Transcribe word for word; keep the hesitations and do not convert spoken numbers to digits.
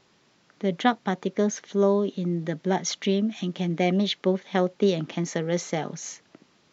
the drug particles flow in the bloodstream and can damage both healthy and cancerous cells